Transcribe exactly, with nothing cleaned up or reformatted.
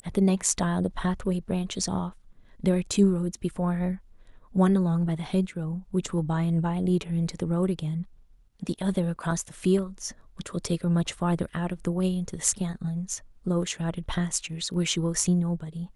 At the next stile the pathway branches off. There are two roads before her, one along by the hedgerow, which will by and by lead her into the road again, the other across the fields, which will take her much farther out of the way into the scantlands, low shrouded pastures where she will see nobody.